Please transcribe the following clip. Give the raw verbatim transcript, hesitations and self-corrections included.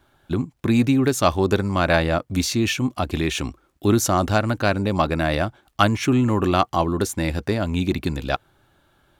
പ്രീതിയുടെ സഹോദരന്മാരായ വിശേഷും അഖിലേഷും ഒരു സാധാരണക്കാരന്റെ മകനായ അൻഷുലിനോടുള്ള അവളുടെ സ്നേഹത്തെ അംഗീകരിക്കുന്നില്ല.